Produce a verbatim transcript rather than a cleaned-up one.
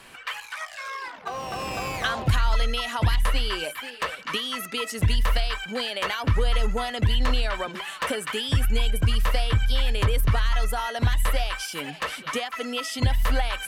I'm calling it how I see it. These bitches be fake winning. I wouldn't wanna be near them, cause these niggas be fake in it. It's bottles all in my section. Definition of flex.